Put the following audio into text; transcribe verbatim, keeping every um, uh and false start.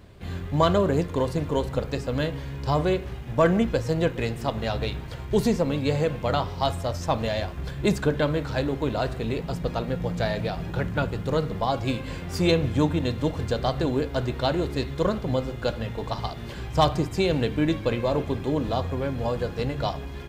मानव रहित crossing cross करते समय थावे बढ़नी पैसेंजर ट्रेन सामने आ गई। उसी समय यह बड़ा हादसा सामने आया। इस घटना में घायलों को इलाज के लिए अस्पताल में पहुंचाया गया। घटना के तुरंत बाद ही सीएम योगी ने दुख जताते हुए अधिकारियों से तुरंत मदद करने को कहा। साथ ही सीएम ने पीड़ित परिवारों को दो लाख रुपए मुआवजा देने का